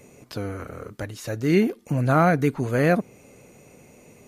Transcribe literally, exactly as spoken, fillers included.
euh, palissadée, on a découvert